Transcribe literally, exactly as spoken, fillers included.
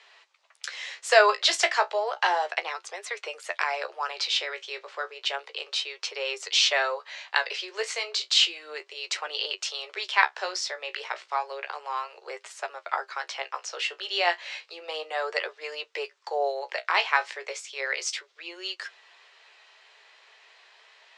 So just a couple of announcements or things that I wanted to share with you before we jump into today's show. Um, if you listened to the twenty eighteen recap posts or maybe have followed along with some of our content on social media, you may know that a really big goal that I have for this year is to really